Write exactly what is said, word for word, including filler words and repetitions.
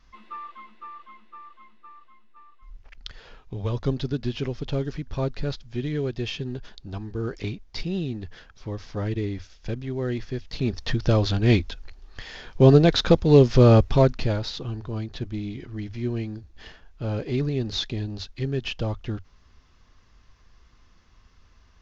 Welcome to the Digital Photography Podcast Video Edition number eighteen for Friday, February fifteenth, two thousand eight. Well, in the next couple of uh, podcasts, I'm going to be reviewing uh, Alien Skin's Image Doctor